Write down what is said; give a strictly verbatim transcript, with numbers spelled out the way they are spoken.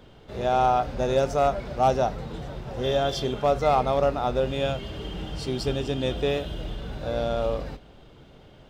या दर्याचा राजा हे या शिल्पाचं अनावरण आदरणीय शिवसेनेचे नेते